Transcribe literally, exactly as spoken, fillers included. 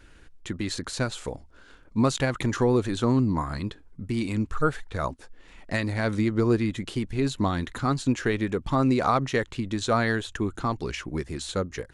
to be successful, must have control of his own mind, be in perfect health, and have the ability to keep his mind concentrated upon the object he desires to accomplish with his subject.